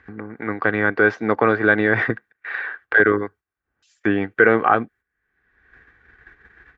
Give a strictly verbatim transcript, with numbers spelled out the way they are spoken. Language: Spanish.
No, nunca he ido, entonces no conocí la nieve, pero sí, pero ah,